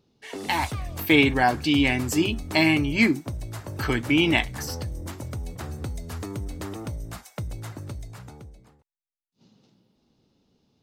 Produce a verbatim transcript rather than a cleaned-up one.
at FadeRouteDNZ, and you could be next.